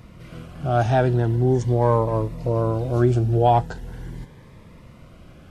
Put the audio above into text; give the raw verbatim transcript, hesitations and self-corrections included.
uh, having them move more or, or, or even walk.